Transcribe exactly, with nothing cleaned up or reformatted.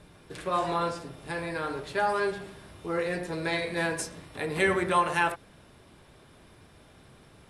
twelve months, depending on the challenge. We're into maintenance, and here we don't have